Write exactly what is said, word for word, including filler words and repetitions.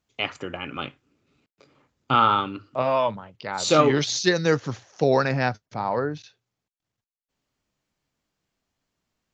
after Dynamite. Um, oh my God. So, so you're sitting there for four and a half hours?